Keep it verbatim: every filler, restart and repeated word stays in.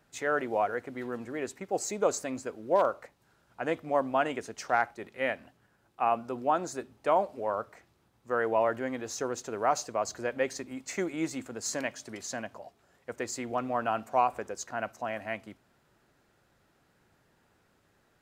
charity water, it could be room Doritos. People see those things that work. I think more money gets attracted in. Um, the ones that don't work very well are doing a disservice to the rest of us because that makes it e too easy for the cynics to be cynical if they see one more nonprofit that's kind of playing hanky.